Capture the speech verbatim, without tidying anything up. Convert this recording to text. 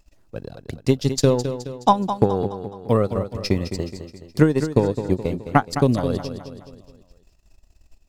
whether that be digital, on-call, or other opportunities. Through this course, you'll gain practical knowledge